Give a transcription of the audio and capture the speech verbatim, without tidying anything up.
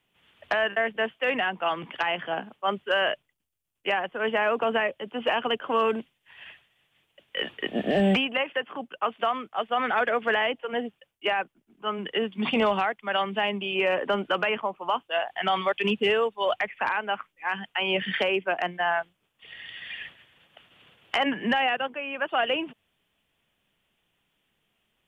uh, daar, daar steun aan kan krijgen. Want uh, ja, zoals jij ook al zei, het is eigenlijk gewoon... Uh, die leeftijdsgroep, als dan, als dan een ouder overlijdt, dan is het, ja, dan is het misschien heel hard, maar dan, zijn die, uh, dan, dan ben je gewoon volwassen. En dan wordt er niet heel veel extra aandacht ja, aan je gegeven. En, uh, en nou ja, dan kun je je best wel alleen